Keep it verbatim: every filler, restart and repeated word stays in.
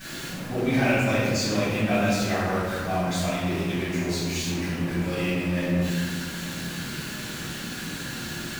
what we kind of like consider like inbound S D R work, um, responding to individuals who should be affiliated, and then